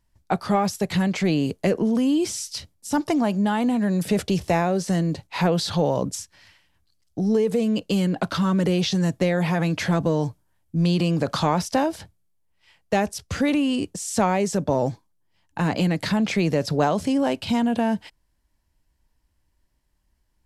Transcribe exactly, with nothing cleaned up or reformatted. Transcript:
across the country, at least something like nine hundred fifty thousand households living in accommodation that they're having trouble meeting the cost of. That's pretty sizable uh, in a country that's wealthy like Canada.